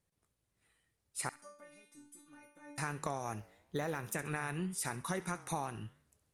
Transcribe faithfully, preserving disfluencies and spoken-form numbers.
ฉันต้องไปให้ถึงจุดหมายปลายทางก่อนและหลังจากนั้นฉันค่อยพักผ่อน